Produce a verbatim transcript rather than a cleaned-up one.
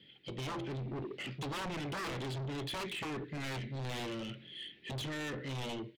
about the, the government in Bangladesh. I'm going to take here my, my uh, entire uh,